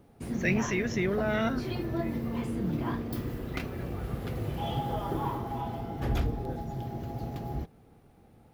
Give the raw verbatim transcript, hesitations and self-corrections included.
醒少少啦！